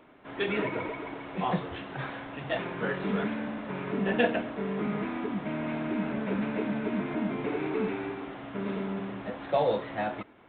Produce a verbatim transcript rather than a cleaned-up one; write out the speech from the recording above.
Good music though. Awesome. Yeah, very smooth. That skull looks happy.